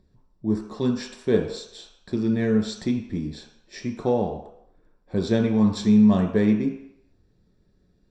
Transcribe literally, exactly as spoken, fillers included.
With clenched fists to the nearest teepees, she called, "Has anyone seen my baby?"